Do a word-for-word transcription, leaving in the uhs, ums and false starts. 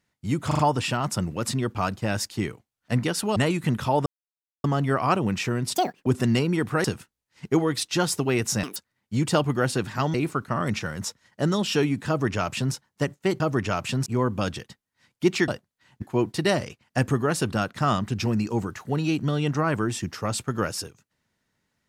You call the shots on what's in your podcast queue. And guess what? Now you can call them on your auto insurance too with the Name Your Price. It works just the way it sounds. You tell Progressive how much you pay for car insurance, and they'll show you coverage options that fit coverage options your budget. Get your quote today at Progressive dot com to join the over twenty-eight million drivers who trust Progressive.